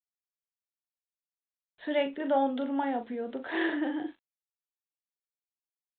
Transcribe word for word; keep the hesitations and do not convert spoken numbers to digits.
Sürekli dondurma yapıyorduk.